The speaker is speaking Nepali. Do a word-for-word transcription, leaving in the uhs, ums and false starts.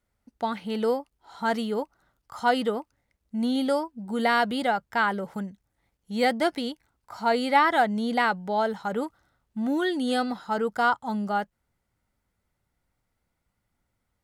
पहेँलो, हरियो, खैरो, निलो, गुलाबी र कालो हुन्, यद्यपि खैरा र निला बलहरू मूल नियमहरूका अङ्ग।